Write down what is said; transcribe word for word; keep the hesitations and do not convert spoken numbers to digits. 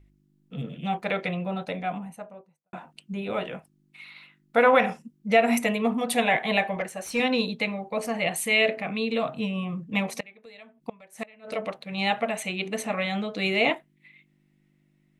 Mm, No creo que ninguno tengamos esa protesta, digo yo. Pero bueno, ya nos extendimos mucho en la, en la conversación y, y tengo cosas de hacer, Camilo, y me gustaría que pudiéramos conversar en otra oportunidad para seguir desarrollando tu idea.